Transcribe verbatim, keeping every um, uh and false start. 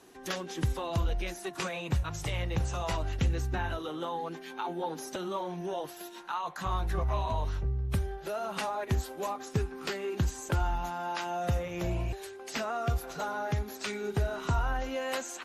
Don't you fall against the grain, I'm standing tall in this battle alone. I won't, the lone wolf, I'll conquer all. The hardest walks the greatest side, tough climbs to the highest